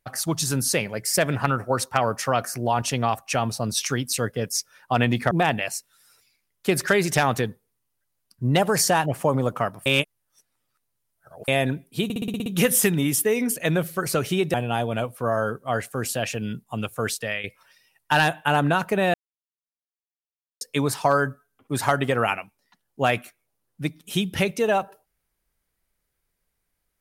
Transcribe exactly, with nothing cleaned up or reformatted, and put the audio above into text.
which is insane, like seven hundred horsepower trucks launching off jumps on street circuits on IndyCar. Madness. Kid's crazy talented. Never sat in a Formula car before. And, and he gets in these things. And the first, so he had done, and I went out for our, our first session on the first day. And I, and I'm not going to, it was hard. It was hard to get around him. Like the, he picked it up